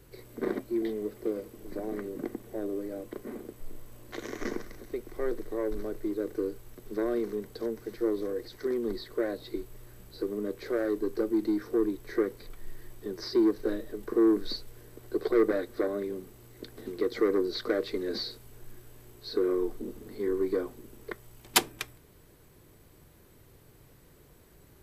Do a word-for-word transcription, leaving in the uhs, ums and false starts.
even with the volume all the way up. I think part of the problem might be that the volume and tone controls are extremely scratchy, so I'm going to try the W D forty trick and see if that improves the playback volume and gets rid of the scratchiness. So here we go.